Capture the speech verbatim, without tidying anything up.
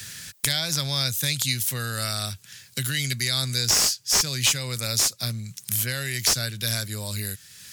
Guys, I want to thank you for uh, agreeing to be on this silly show with us. I'm very excited to have you all here.